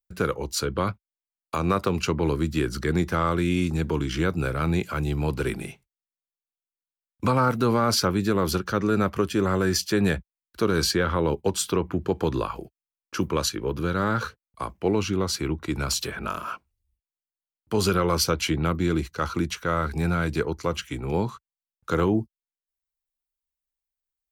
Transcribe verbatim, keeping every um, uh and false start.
meter od seba a na tom, čo bolo vidieť z genitálií, neboli žiadne rany ani modriny. Ballardová sa videla v zrkadle na protiľahlej stene, ktoré siahalo od stropu po podlahu. Čupla si vo dverách a položila si ruky na stehná. Pozerala sa, či na bielých kachličkách nenájde otlačky nôh, krv